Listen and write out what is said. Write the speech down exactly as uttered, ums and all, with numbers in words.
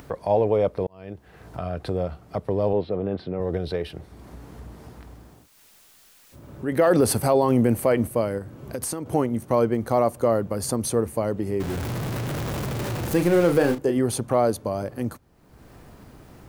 all the way up the line uh, to the upper levels of an incident organization. Regardless of how long you've been fighting fire, at some point you've probably been caught off guard by some sort of fire behavior. Think of an event that you were surprised by and